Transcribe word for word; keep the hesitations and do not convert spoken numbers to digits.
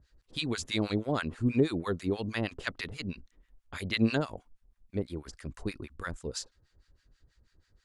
He was the only one who knew where the old man kept it hidden. I didn't know. Mitya was completely breathless.